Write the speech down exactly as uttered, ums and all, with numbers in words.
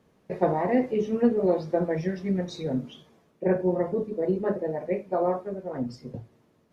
La Favara és una de les de majors dimensions, recorregut i perímetre de reg de l'Horta de València.